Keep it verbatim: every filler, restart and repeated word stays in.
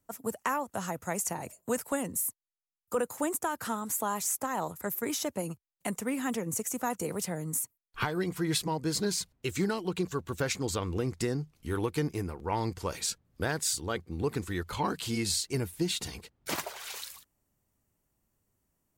without the high price tag with Quince. Go to quince.com slash style for free shipping and three sixty-five day returns. Hiring for your small business? If you're not looking for professionals on LinkedIn, you're looking in the wrong place. That's like looking for your car keys in a fish tank.